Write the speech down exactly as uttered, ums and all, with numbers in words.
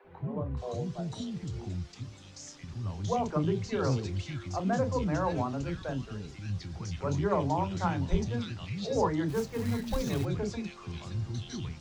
Welcome to Curaleaf, a medical marijuana dispensary. Whether you're a long-time patient or you're just getting acquainted with this,